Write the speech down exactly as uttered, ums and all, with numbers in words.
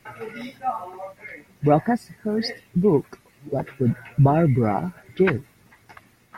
Broca's first book, What Would Barbara Do?